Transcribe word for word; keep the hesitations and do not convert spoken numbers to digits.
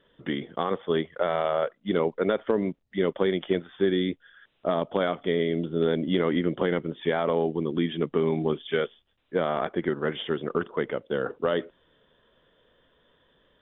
Be honestly, uh, you know, and that's from you know playing in Kansas City, uh, playoff games, and then you know even playing up in Seattle when the Legion of Boom was just, uh, I think it would register as an earthquake up there, right?